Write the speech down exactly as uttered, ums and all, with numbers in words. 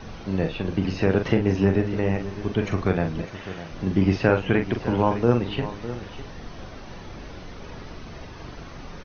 Şimdi, şimdi bilgisayarı temizledin mi? Bu da çok önemli. Şimdi bilgisayar sürekli kullandığın için